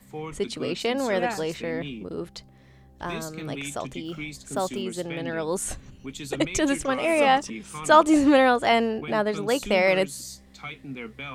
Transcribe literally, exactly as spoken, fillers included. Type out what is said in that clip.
situation where the glacier moved um, like salty, salties and minerals to this one area. Salties and minerals, and now there's a lake there, and it's